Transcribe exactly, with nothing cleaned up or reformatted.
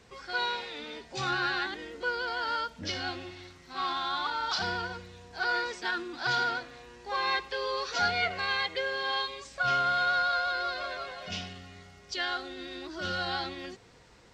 Không quản bước đường họ ơ ơ rằng ơ qua tu hỡi mà đường xa trồng hương.